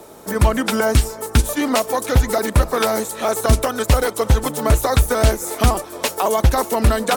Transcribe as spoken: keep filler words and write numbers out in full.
The money bless. See my pocket, you got the pepper rice. I start on the start, contribute to my success. Huh? I walk out from Nigeria